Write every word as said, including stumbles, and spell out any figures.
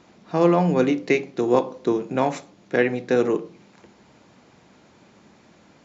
How long will it take to walk to North Perimeter Road?